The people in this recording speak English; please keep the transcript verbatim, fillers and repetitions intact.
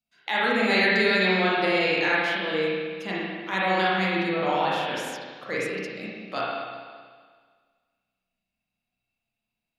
Everything that you're doing in one day actually can I don't know how you do it all, it's just crazy to me, but